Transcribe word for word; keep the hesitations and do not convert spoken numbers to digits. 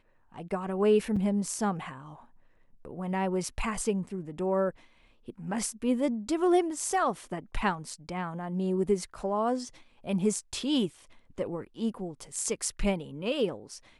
I got away from him somehow, but when I was passing through the door, it must be the divil himself that pounced down on me with his claws and his teeth that were equal to sixpenny nails